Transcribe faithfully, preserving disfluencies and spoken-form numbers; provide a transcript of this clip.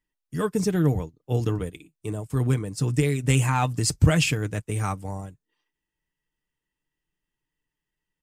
you're considered old, old already, you know, for women. So they they have this pressure that they have on